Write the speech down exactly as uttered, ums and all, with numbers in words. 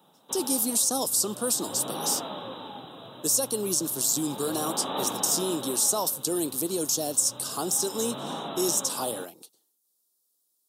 to give yourself some personal space. The second reason for Zoom burnout is that seeing yourself during video chats constantly is tiring.